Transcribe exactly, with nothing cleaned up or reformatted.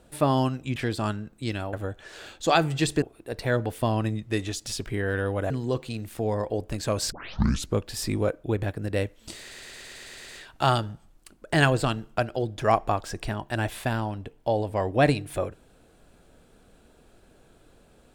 phone, features on, you know, whatever. So I've just been a terrible phone and they just disappeared or whatever. I'm looking for old things. So I was Facebook to see what way back in the day. Um, and I was on an old Dropbox account and I found all of our wedding photos.